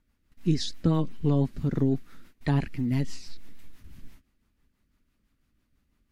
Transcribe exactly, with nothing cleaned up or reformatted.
is the love through darkness.